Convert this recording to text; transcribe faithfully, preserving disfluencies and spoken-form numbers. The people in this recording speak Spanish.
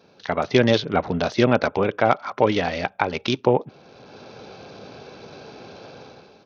excavaciones, la Fundación Atapuerca apoya al equipo